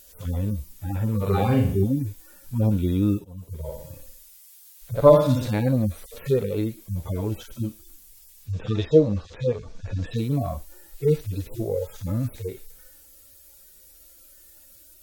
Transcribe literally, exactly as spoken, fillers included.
Nein, nein, haben wir allein doen, man levede underholdning. Apostlens gerninger fortæller ikke om Paulus død. Men traditionen fortæller, at han senere, efter de to års fangenskab,